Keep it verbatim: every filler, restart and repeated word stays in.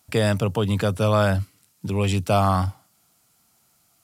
Je pro podnikatele důležitá